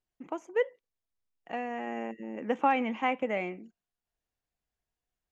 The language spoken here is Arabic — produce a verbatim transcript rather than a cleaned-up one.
impossible. آه... the final حاجة كده يعني.